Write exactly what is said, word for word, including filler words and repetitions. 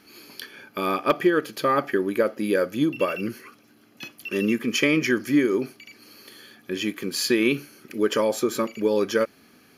Uh, up here at the top here, we got the uh, view button, and you can change your view, as you can see, which also some will adjust.